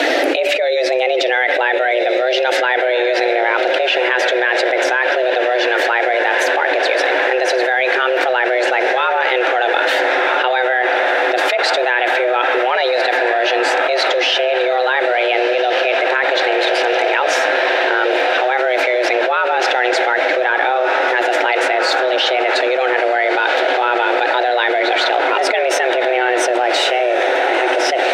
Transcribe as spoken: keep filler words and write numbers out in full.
If you're using any generic library, the version of library you're using in your application has to match up exactly with the version of library that Spark is using. And this is very common for libraries like Guava and Protobuf. However, the fix to that, if you want to use different versions, is to shade your library and relocate the package names to something else. Um, however, if you're using Guava, starting Spark two point oh, as the slide says, fully shaded, so you don't have to worry about Guava, but other libraries are still possible. There's going to be some people in the audience that like shade.